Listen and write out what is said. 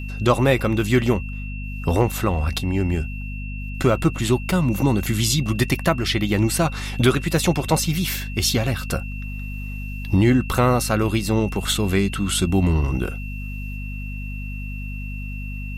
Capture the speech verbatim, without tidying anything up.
dormaient comme de vieux lions, ronflant à qui mieux mieux. Peu à peu, plus aucun mouvement ne fut visible ou détectable chez les Yanoussa, de réputation pourtant si vif et si alerte. Nul prince à l'horizon pour sauver tout ce beau monde.